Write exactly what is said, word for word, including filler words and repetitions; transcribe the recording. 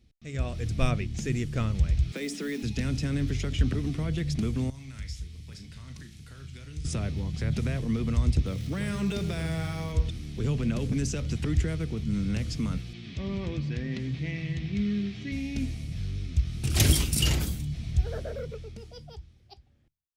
Hey y'all, it's Bobby, City of Conway. Phase three of this downtown infrastructure improvement project is moving along nicely. We're placing concrete for curbs, gutters, and sidewalks. After that, we're moving on to the roundabout. We're hoping to open this up to through traffic within the next month. Oh, say, can you see?